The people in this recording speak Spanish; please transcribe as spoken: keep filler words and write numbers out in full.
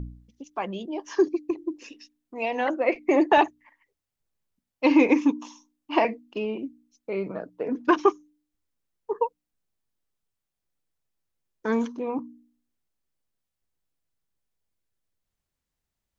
¿Esto es para niños? Yo no sé. Aquí estoy atento. Ok.